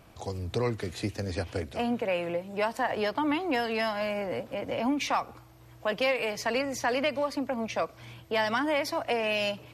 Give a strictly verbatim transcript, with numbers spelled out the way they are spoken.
control que existe en ese aspecto. Es increíble. Yo hasta, yo también, yo, yo, eh, eh, es un shock. Cualquier, eh, salir, salir de Cuba siempre es un shock. Y además de eso, eh,